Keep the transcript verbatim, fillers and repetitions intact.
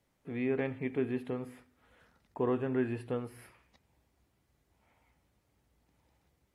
wear and heat resistance, corrosion resistance.